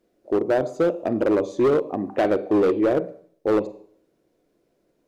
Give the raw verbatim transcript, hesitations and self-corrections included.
Acordar-se en relació amb cada col·legiat o les